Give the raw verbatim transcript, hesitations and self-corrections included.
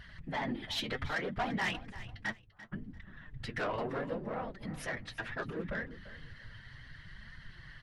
Then she departed by night to go over the world in search of her bluebird.